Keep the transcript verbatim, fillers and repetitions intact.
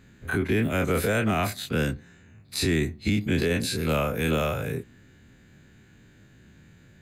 købe ind, og jeg var færdig med aftensmaden til Hit med dans, eller, eller